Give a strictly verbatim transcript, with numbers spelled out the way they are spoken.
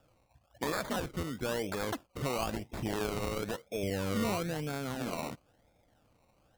Unless I can go with Karate Kid or... No, no, no, no, no.